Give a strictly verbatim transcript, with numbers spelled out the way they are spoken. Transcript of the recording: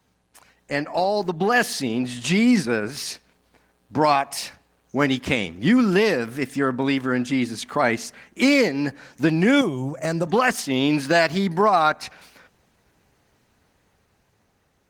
and all the blessings Jesus brought when he came. You live, if you're a believer in Jesus Christ, in the new and the blessings that he brought